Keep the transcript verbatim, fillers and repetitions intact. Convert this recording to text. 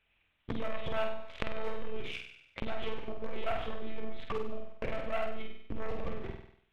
Я знаю, я живу, я живу,